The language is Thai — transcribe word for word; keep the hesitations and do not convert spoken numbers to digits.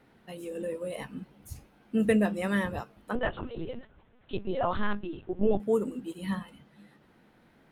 ไปเยอะเลยเว้ยแอมมึงเป็นแบบนี้มาแบบตั้งแต่สมัยเรียนกี่ปีแล้วห้าปีกูเพิ่งมาพูดกับมึงปีที่ห้าเนี่ย